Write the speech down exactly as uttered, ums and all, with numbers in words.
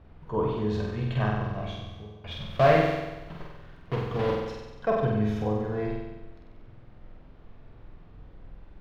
Got here is a recap of National four, National five. We've got a couple of new formulae.